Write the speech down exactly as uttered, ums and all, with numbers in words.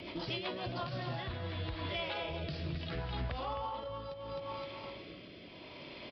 till the golden day. Oh.